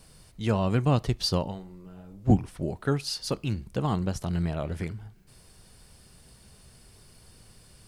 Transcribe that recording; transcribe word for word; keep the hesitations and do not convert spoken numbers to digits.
Jag vill bara tipsa om Wolfwalkers som inte vann bästa animerade film.